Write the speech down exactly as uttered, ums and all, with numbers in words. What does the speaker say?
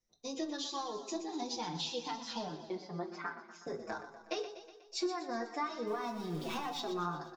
你这么说，我真的很想去看看有没有什么场次的。诶，除了哪吒以外，你还有什么